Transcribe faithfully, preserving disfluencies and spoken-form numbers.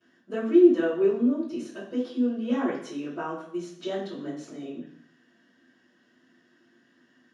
The reader will notice a peculiarity about this gentleman's name.